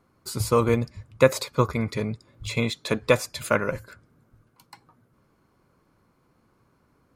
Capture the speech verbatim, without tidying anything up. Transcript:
The slogan "Death to Pilkington" changed to "Death to Frederick".